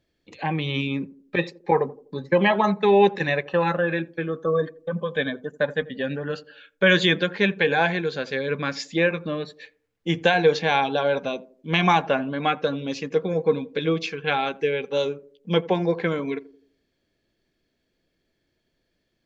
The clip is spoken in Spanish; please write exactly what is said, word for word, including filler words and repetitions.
A mí, pues, por, pues, yo me aguanto tener que barrer el pelo todo el tiempo, tener que estar cepillándolos, pero siento que el pelaje los hace ver más tiernos y tal, o sea, la verdad, me matan, me matan, me siento como con un peluche, o sea, de verdad, me pongo que me muero.